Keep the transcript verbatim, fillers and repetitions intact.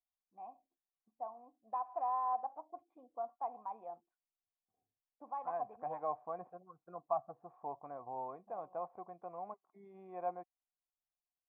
né? Então, dá pra, dá pra curtir enquanto tá ali malhando. Tu vai na Ah, se academia? carregar o fone, você não, você não passa sufoco, né? Vou. Então, eu tava frequentando uma que era meio